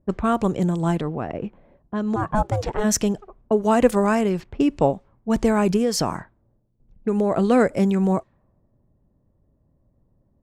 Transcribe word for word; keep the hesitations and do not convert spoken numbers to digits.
the problem in a lighter way. I'm more open to asking a wider variety of people what their ideas are. You're more alert and you're more